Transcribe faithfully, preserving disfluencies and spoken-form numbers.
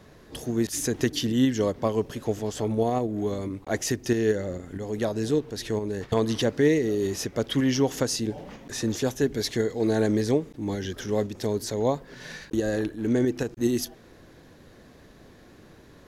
Trouver cet équilibre, j'aurais pas repris confiance en moi ou euh, accepter euh, le regard des autres parce qu'on est handicapé et c'est pas tous les jours facile. C'est une fierté parce qu'on est à la maison, moi j'ai toujours habité en Haute-Savoie, il y a le même état d'esprit.